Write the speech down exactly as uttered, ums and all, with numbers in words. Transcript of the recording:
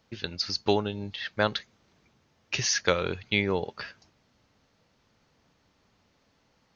Stevens was born in Mount Kisco, New York.